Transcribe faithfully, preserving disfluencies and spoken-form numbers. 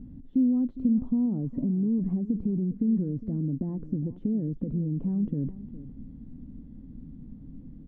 She watched him pause and move hesitating fingers down the backs of the chairs that he encountered.